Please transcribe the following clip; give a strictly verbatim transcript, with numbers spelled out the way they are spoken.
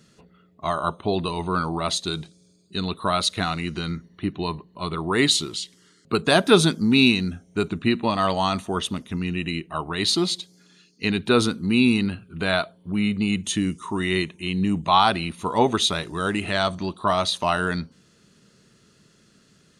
are, are pulled over and arrested in La Crosse County than people of other races. But that doesn't mean that the people in our law enforcement community are racist, and it doesn't mean that we need to create a new body for oversight. We already have the La Crosse Fire and